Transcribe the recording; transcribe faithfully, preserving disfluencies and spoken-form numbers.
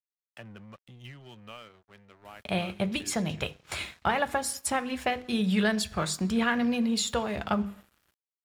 af aviserne i dag. Og allerførst så tager vi lige fat i Jyllandsposten. De har nemlig en historie om